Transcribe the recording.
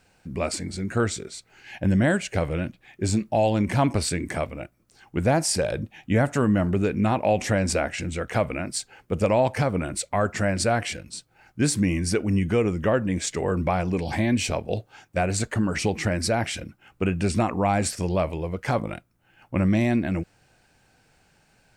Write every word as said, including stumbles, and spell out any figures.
blessings and curses. And the marriage covenant is an all-encompassing covenant. With that said, you have to remember that not all transactions are covenants, but that all covenants are transactions. This means that when you go to the gardening store and buy a little hand shovel, that is a commercial transaction, but it does not rise to the level of a covenant. When a man and a